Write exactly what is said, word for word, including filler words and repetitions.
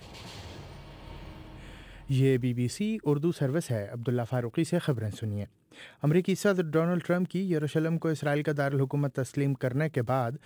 ये BBC Urdu service है। अब्दुल्ला फारूकी से खबरें सुनिए। अमरीकी सदर डोनाल्ड ट्रंप की यरूशलेम को इसराइल का दारुल हुकूमत तस्लीम करने के बाद